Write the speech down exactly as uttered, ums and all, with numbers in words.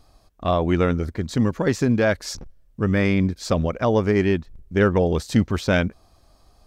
Uh, we learned that the consumer price index remained somewhat elevated. Their goal is two percent.